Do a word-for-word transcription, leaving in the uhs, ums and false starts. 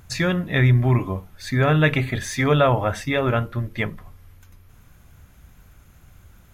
Nació en Edimburgo, ciudad en la que ejerció la abogacía durante un tiempo.